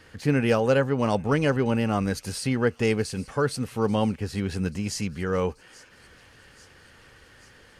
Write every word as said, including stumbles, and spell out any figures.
opportunity, I'll let everyone, I'll bring everyone in on this to see Rick Davis in person for a moment because he was in the D C bureau